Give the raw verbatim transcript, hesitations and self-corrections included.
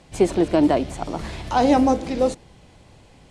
სისხლისგან დაიცალა. აი ამ ადგილას